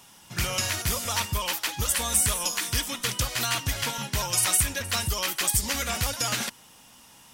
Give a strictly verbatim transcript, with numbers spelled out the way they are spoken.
Blood, no backup, no sponsor. Even the chop now big bombos. I seen the thank God, cause tomorrow another.